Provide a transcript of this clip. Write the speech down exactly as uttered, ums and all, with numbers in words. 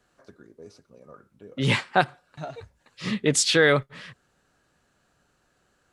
degree basically in order to do it. Yeah, it's true.